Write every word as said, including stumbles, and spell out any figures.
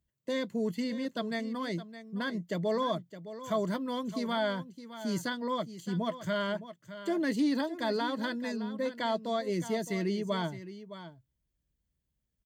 แต่ผู้ที่มีตำแหน่งน้อยนั่นจะบ่รอดเข้าทำนองที่ว่าขี่สร้างรอดขี่มอดคาเจ้าหน้าที่ทั้งการลาวท่านหนึ่งได้กล่าวต่อเอเชียเสรีว่า